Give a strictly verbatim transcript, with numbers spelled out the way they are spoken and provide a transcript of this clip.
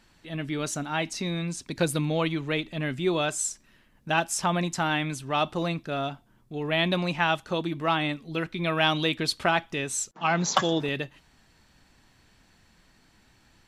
Interview us on iTunes, because the more you rate Interview Us, that's how many times Rob Pelinka will randomly have Kobe Bryant lurking around Lakers practice, arms folded.